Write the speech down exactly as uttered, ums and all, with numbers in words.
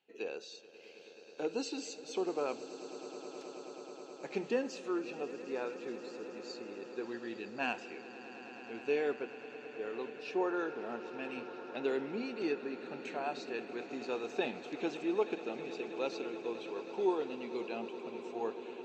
this. Uh, this is sort of a, a condensed version of the Beatitudes that you see, that we read in Matthew. They're there, but they're a little bit shorter, there aren't as many, and they're immediately contrasted with these other things. Because if you look at them, you say, blessed are those who are poor, and then you go down to twenty-four,